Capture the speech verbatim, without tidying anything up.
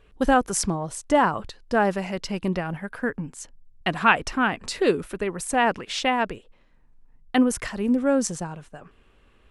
Without the smallest doubt, Diva had taken down her curtains, and high time, too, for they were sadly shabby, and was cutting the roses out of them.